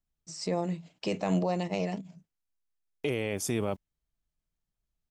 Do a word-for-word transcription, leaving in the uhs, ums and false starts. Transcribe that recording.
Canciones, qué tan buenas eran. Eh, sí, va